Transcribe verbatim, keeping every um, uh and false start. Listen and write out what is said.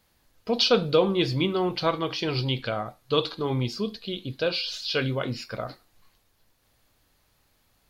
"Podszedł do mnie z miną czarnoksiężnika, dotknął mi sutki i też strzeliła iskra."